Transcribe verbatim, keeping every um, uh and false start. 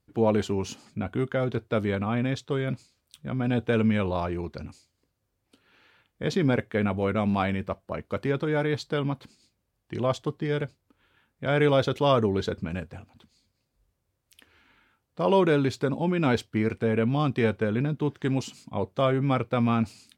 monipuolisuus näkyy käytettävien aineistojen ja menetelmien laajuutena. Esimerkkeinä voidaan mainita paikkatietojärjestelmät, tilastotiede ja erilaiset laadulliset menetelmät. Taloudellisten ominaispiirteiden maantieteellinen tutkimus auttaa ymmärtämään